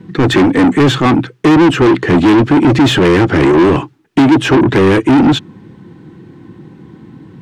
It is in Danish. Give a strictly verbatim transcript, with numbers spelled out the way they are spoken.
der til en M S-ramt eventuelt kan hjælpe i de svære perioder. Ikke to dage ens.